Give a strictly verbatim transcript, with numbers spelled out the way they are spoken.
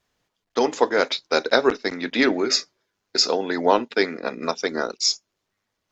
Don't forget that everything you deal with is only one thing and nothing else.